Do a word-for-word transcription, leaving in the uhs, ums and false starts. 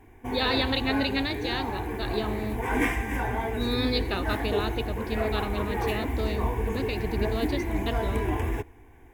Ya yang ringan-ringan aja, nggak nggak yang, mmm, ya kayak cafe latte, cappuccino, caramel macchiato, yang udah kayak gitu-gitu aja standar lah.